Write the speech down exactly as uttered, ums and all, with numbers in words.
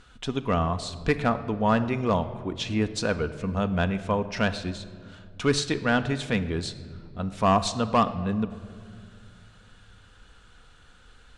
to the grass, pick up the winding lock which he had severed from her manifold tresses, twist it round his fingers, and fasten a button in the